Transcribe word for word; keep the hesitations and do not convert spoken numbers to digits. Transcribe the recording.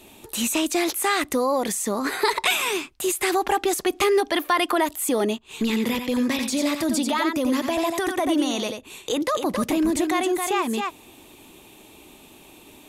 Ti sei già alzato, orso? Ti stavo proprio aspettando per fare colazione. Mi andrebbe un bel gelato gigante e una bella torta di mele. E dopo potremo giocare insieme.